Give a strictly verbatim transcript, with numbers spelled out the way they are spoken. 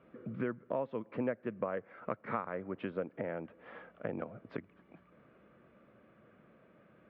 they're also connected by a chi, which is an and. I know it's a